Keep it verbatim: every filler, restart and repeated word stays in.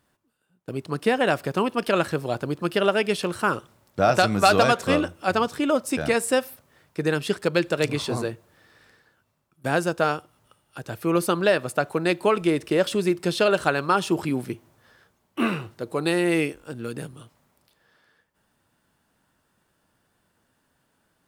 אתה מתמכר אליו, כי אתה לא מתמכר לחברה, אתה מתמכר לרגש שלך. ואז זה מזוהה כבר. אתה מתחיל להוציא כסף, כדי להמשיך לקבל את הרגש הזה. ואז אתה, אתה אפילו לא שם לב, אז אתה קונה קולגייט, כי איכשהו זה יתקשר לך למשהו חיובי. אתה קונה, אני לא יודע מה.